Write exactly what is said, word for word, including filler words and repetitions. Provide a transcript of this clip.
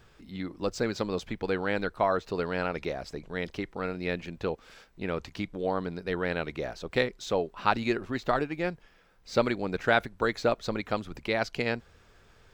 You let's say with some of those people, they ran their cars till they ran out of gas. They ran, keep running the engine till, you know, to keep warm, and they ran out of gas. Okay, so how do you get it restarted again? Somebody, when the traffic breaks up, somebody comes with a gas can.